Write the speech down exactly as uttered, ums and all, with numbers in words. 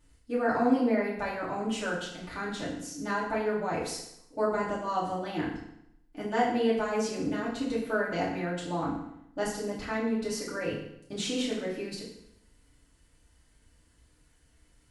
You are only married by your own church and conscience, not by your wife's, or by the law of the land. And let me advise you not to defer that marriage long, lest in the time you disagree, and she should refuse